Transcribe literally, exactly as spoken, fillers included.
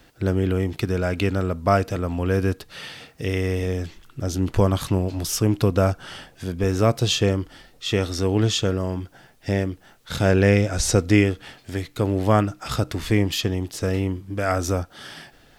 למילואים כדי להגן על הבית, על המולדת. אז מפה אנחנו מוסרים תודה, ובעזרת השם שיחזרו לשלום הם חיילי הסדיר, וכמובן החטופים שנמצאים בעזה.